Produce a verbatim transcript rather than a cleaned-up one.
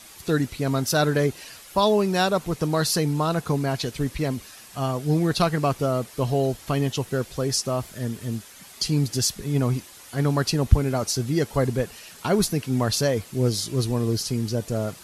thirty p.m. on Saturday. Following that up with the Marseille-Monaco match at three p.m. Uh, when we were talking about the the whole financial fair play stuff and, and teams, dis- you know, he, I know Martino pointed out Sevilla quite a bit. I was thinking Marseille was, was one of those teams that uh,